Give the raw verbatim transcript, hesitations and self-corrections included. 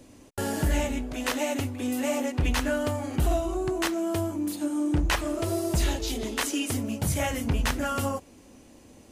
Let it be, let it be, let it be known. Hold on, don't go. Touching and teasing me, telling me no.